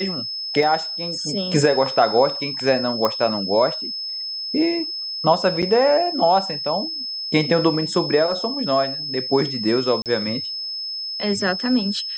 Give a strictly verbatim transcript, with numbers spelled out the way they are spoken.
mesmo. Quem acha, quem Sim. quiser gostar, goste. Quem quiser não gostar, não goste. E nossa vida é nossa, então quem tem o domínio sobre ela somos nós, né? Depois de Deus, obviamente. Exatamente.